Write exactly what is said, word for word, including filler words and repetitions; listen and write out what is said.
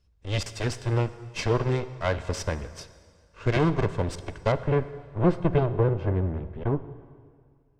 Естественно, черный альфа-самец. Хореографом спектакля выступил Бенджамин Миппел.